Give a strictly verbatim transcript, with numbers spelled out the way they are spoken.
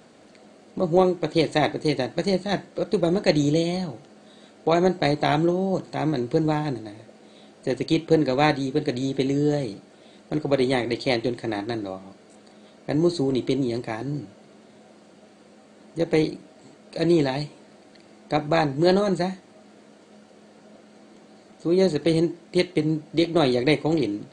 มาห่วงประเทศชาติประเทศชาติประเทศชาติปัจจุบันมันก็ดีแล้วปล่อยมันไปตามโลดตามเหมือนเพื่อนว่าน่ะนะเศรษฐกิจเพิ่นก็ว่าดีเพิ่นก็ดีไปเรื่อยมันก็บ่ได้ยากได้แค้นจนขนาดนั้นดอกกันมุสูนี่เป็นอีหยังกันอย่าไปอันนี้หลายกลับบ้านเมื่อนอนซะสู้อย่าสิไปเห็นเฮ็ดเป็นเด็กน้อยอยากได้ของเล่น